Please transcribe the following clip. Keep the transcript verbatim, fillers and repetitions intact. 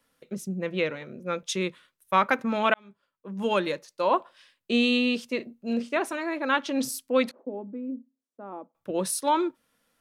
Mislim, ne vjerujem. Znači, fakat moram voljeti to. I htjela sam na neki način spojiti hobi sa poslom.